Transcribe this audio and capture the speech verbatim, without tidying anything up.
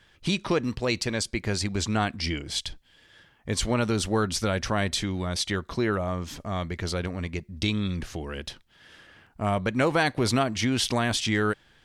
He couldn't play tennis because he was not juiced. It's one of those words that I try to uh, steer clear of uh, because I don't want to get dinged for it. Uh, but Novak was not juiced last year.